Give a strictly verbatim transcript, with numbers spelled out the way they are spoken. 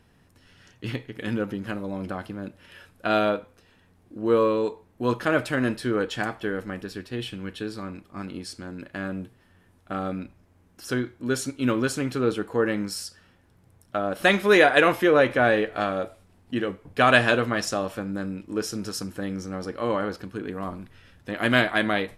it ended up being kind of a long document, uh, will will kind of turn into a chapter of my dissertation, which is on on Eastman. And um, so listen, you know, listening to those recordings, uh, thankfully, I don't feel like I, uh, you know, got ahead of myself and then listened to some things and I was like, oh, I was completely wrong. I might, I might